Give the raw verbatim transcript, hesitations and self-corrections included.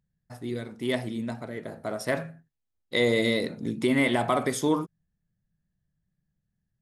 divertidas y lindas para ir a- para hacer. Eh, tiene la parte sur,